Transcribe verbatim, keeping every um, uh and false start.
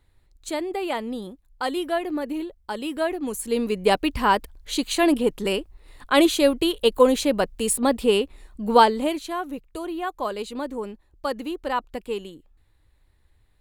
चंद यांनी अलीगढमधील अलीगढ मुस्लिम विद्यापीठात शिक्षण घेतले आणि शेवटी एकोणीसशे बत्तीस मध्ये ग्वाल्हेरच्या व्हिक्टोरिया कॉलेजमधून पदवी प्राप्त केली.